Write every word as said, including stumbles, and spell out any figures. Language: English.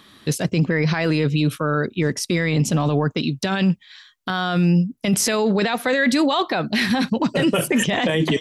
just, I think, very highly of you for your experience and all the work that you've done. Um, and so without further ado, welcome once again. Thank you.